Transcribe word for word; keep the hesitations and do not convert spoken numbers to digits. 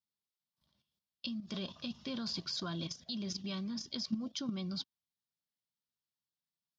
Entre heterosexuales y lesbianas es mucho menos.